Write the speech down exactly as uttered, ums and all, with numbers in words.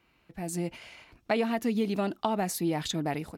بپزه و یا حتی یه لیوان آب از توی یخچال برای خود